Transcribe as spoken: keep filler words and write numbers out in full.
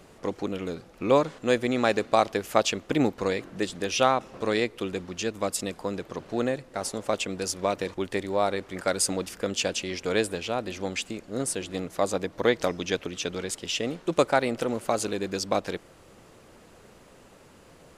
propunerile lor. Noi venim mai departe, facem primul proiect, deci deja proiectul de buget va ține cont de propuneri, ca să nu facem dezbateri ulterioare prin care să modificăm ceea ce ei își doresc deja, deci vom ști însăși din faza de proiect al bugetului ce doresc ieșenii, după care intrăm în fazele de dezbatere